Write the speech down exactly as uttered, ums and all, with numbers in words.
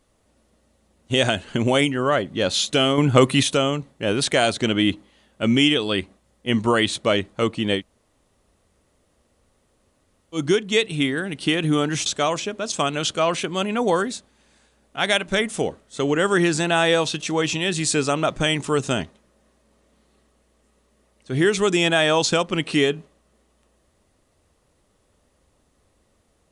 Yeah, and Wayne, you're right. Yeah, Stone, Hokie Stone. Yeah, this guy's going to be immediately embraced by Hokie Nation. A good get here, and a kid who understands scholarship, that's fine. No scholarship money, no worries. I got it paid for. So whatever his N I L situation is, he says, I'm not paying for a thing. So here's where the N I L is helping a kid.